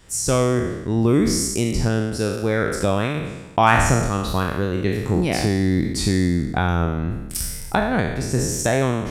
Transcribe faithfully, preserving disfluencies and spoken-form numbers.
so loose in terms of where it's going, I sometimes find it really difficult yeah. to to um I don't know just to stay on